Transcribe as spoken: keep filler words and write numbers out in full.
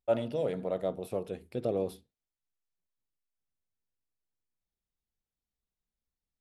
Dani, todo bien por acá, por suerte. ¿Qué tal vos?